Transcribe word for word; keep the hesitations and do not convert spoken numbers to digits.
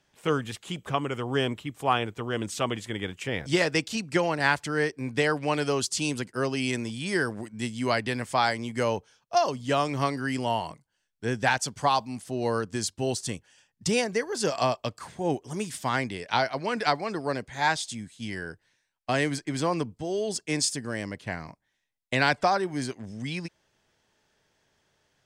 third, just keep coming to the rim, keep flying at the rim, and somebody's going to get a chance. Yeah, they keep going after it, and they're one of those teams like early in the year that you identify and you go, oh, young, hungry, long. That's a problem for this Bulls team. Dan, there was a, a, a quote. Let me find it. I, I wanted I wanted to run it past you here. Uh, it was it was on the Bulls Instagram account, and I thought it was really